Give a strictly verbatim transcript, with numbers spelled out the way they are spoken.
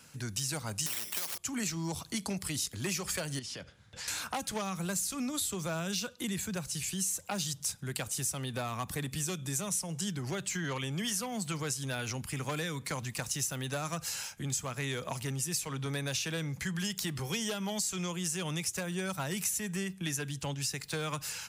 de dix heures à dix-huit heures tous les jours, y compris les jours fériés. À Thouars, la sono sauvage et les feux d'artifice agitent le quartier Saint-Médard. Après l'épisode des incendies de voitures, les nuisances de voisinage ont pris le relais au cœur du quartier Saint-Médard. Une soirée organisée sur le domaine H L M public et bruyamment sonorisée en extérieur a excédé les habitants du secteur.